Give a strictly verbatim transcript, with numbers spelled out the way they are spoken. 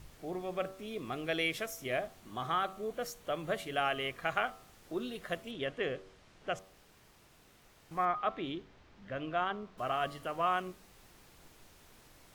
पूर्ववर्ती मंगलेशस्य महाकूटस्तंभशिलालेखः उल्लिखति यत् तस्मा अपि गंगान् पराजितवान्।